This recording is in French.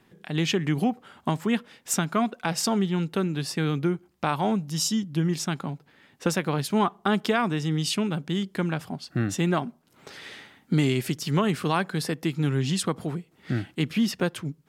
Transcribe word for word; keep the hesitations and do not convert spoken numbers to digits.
à l'échelle du groupe, enfouir cinquante à cent millions de tonnes de C O deux par an d'ici deux mille cinquante. Ça, ça correspond à un quart des émissions d'un pays comme la France. Mmh. C'est énorme. Mais effectivement, il faudra que cette technologie soit prouvée. Mmh. Et puis, c'est pas tout.